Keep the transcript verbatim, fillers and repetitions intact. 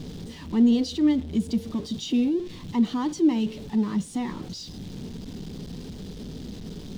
when the instrument is difficult to tune and hard to make a nice sound.